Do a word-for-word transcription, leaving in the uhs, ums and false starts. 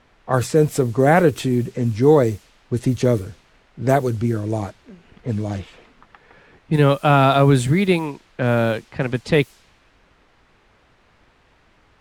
our sense of gratitude and joy with each other. That would be our lot in life. You know, uh, I was reading uh, kind of a take